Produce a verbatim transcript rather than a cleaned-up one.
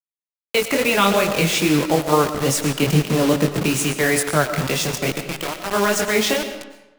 It's going to be an ongoing issue over this weekend, taking a look at the B C Ferries current conditions. Maybe if you don't have a reservation,